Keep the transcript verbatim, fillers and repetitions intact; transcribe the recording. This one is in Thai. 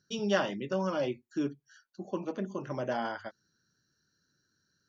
ยิ่งใหญ่ไม่ต้องอะไร คือทุกคนก็เป็นคนธรรมดาครับ